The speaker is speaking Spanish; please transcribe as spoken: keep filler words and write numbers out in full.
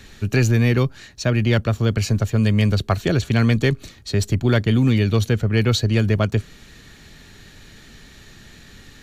El tres de enero se abriría el plazo de presentación de enmiendas parciales. Finalmente, se estipula que el uno y el dos de febrero sería el debate